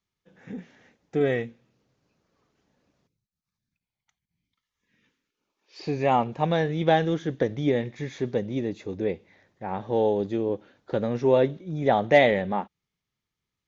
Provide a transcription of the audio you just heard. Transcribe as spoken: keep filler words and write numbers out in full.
对，是这样，他们一般都是本地人支持本地的球队，然后就可能说一两代人嘛。